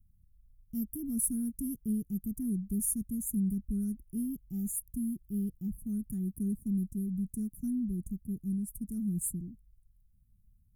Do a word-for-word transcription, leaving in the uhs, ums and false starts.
একে বছৰতে এই একেটা উদ্দেশ্যতে ছিংগাপুৰত এ এছ টি এ এফৰ কাৰিকৰী সমিতিৰ দ্বিতীয়খন বৈঠকো অনুষ্ঠিত হৈছিল।